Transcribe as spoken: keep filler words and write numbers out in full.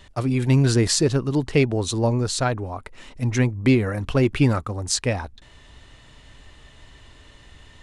Of evenings they sit at little tables along the sidewalk and drink beer and play pinochle and scat.